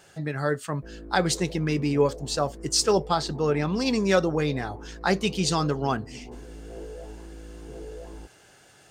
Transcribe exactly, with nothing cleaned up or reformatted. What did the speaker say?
been heard from. I was thinking maybe he offed himself. It's still a possibility. I'm leaning the other way now. I think he's on the run.